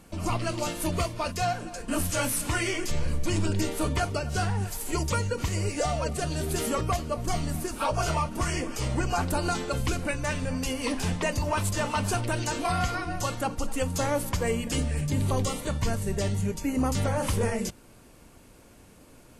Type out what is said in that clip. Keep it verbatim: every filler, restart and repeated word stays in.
Problem whatsoever, no stress free. We will be together there. You and me, our genesis, your all the promises. I want to pray. We might unlock the flipping enemy. Then watch them a chat and a but I put you first, baby. If I was the president, you'd be my first lady.